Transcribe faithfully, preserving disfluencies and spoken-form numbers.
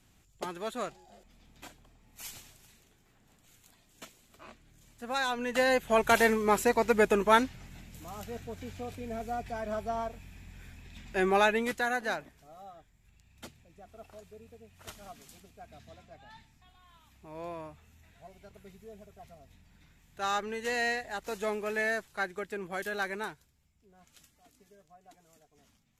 পাঁচ বছর। আচ্ছা ভাই, আপনি যে ফল কাটেন মাসে কত বেতন পান? মাসে পঁচিশশো, তিন হাজার, চার হাজার। এই মলা রিঙ্গি চার হাজার? ও, তা আপনি যে এত জঙ্গলে কাজ করছেন, ভয়টা লাগে না?